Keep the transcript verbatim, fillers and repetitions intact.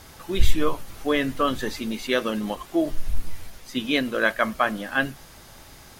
El juicio fue entonces iniciado en Moscú, siguiendo la campaña anti